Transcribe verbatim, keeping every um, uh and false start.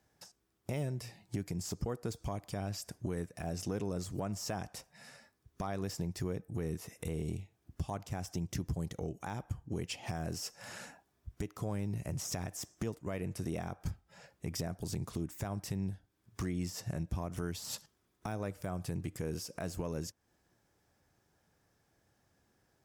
And you can support this podcast with as little as one sat by listening to it with a Podcasting two point oh app, which has Bitcoin and sats built right into the app. Examples include Fountain, Breeze, and Podverse. I like Fountain because, as well as